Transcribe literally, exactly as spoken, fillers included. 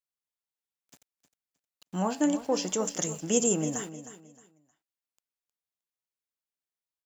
можно ли кушать острые беременна